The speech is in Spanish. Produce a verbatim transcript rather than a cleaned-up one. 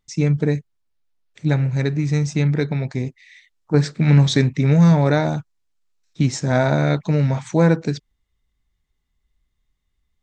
siempre, que las mujeres dicen siempre como que, pues como nos sentimos ahora quizá como más fuertes